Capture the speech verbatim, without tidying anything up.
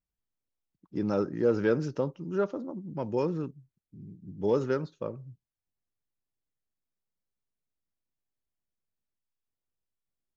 E, na, e as vendas, então, tu já faz uma, uma boas, boas vendas, tu fala.